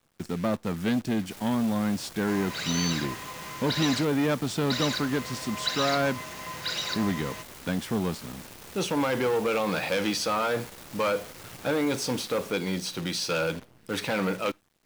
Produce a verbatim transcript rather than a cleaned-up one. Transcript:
It's about the vintage online stereo community. Hope you enjoy the episode. Don't forget to subscribe. Here we go. Thanks for listening. This one might be a little bit on the heavy side, but I think it's some stuff that needs to be said. There's kind of an